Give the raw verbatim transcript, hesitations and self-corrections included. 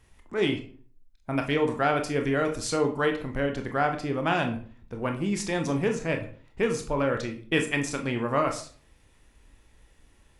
We. And the field of gravity of the earth is so great compared to the gravity of a man, that when he stands on his head, his polarity is instantly reversed.